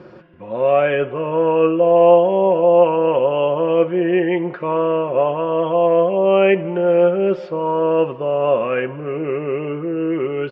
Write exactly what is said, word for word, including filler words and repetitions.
by the loving kindness of thy mercy.